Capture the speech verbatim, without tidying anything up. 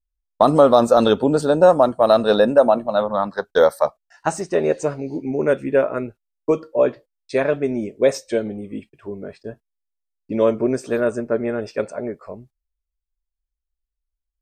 Manchmal waren es andere Bundesländer, manchmal andere Länder, manchmal einfach nur andere Dörfer. Hast dich denn jetzt nach einem guten Monat wieder an good old Germany, West Germany, wie ich betonen möchte? Die neuen Bundesländer sind bei mir noch nicht ganz angekommen.